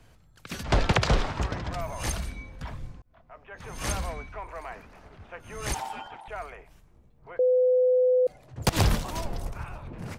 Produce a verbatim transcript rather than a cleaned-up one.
Objective Bravo is compromised. Securing Objective Charlie. We're